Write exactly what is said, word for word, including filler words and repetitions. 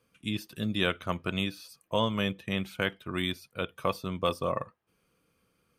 East India Companies all maintain factories at Cossimbazar.